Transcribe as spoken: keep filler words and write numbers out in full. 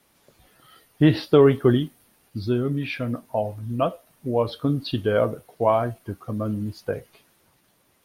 Historically, the omission of "not" was considered quite a common mistake.